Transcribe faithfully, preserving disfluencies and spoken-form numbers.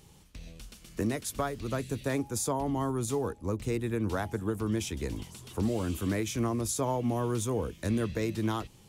The Next Bite would like to thank the Salmar Resort, located in Rapid River, Michigan. For more information on the Salmar Resort and their Bay de Noc